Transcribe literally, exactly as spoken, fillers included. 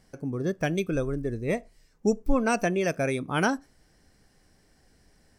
இருக்கும்பொழுது தண்ணிக்குள்ளே விழுந்துடுது. உப்புன்னா தண்ணியில் கரையும், ஆனால்